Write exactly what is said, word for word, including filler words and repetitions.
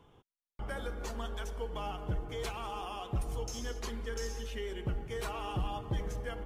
Escobar,